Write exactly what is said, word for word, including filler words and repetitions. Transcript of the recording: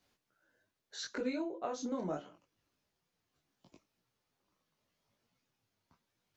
Skriuw as nûmer.